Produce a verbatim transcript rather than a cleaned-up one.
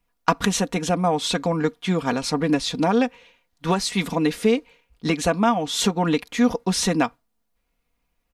Après cet examen en seconde lecture à l'Assemblée nationale, doit suivre en effet l'examen en seconde lecture au Sénat.